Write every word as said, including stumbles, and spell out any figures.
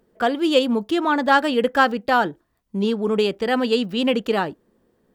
கல்வியை முக்கியமானதாக எடுக்காவிட்டால் நீ உன்னுடைய திறமையை வீணடிக்கிறாய்.